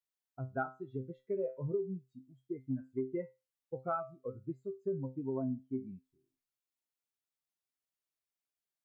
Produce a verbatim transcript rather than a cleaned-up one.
A zdá se, že veškeré ohromující úspěchy na světě pochází od vysoce motivovaných jedinců.